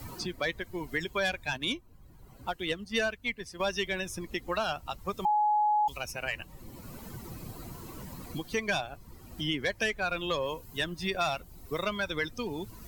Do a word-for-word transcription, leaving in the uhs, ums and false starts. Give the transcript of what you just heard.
బయటకు వెళ్ళిపోయారు. కానీ అటు ఎంజీఆర్ కి ఇటు శివాజీ గణేశన్ కి కూడా అద్భుతమైన రాశారు ఆయన. ముఖ్యంగా ఈ వేటైకారంలో ఎంజీఆర్ గుర్రం మీద వెళుతూ